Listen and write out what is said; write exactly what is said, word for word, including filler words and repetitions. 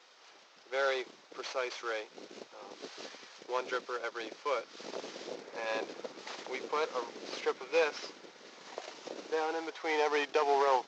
very precise rate, um, one dripper every foot. And we put a strip of this down in between every double row